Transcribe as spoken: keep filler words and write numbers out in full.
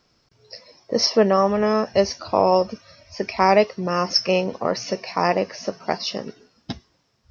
This phenomenon is called saccadic masking or saccadic suppression.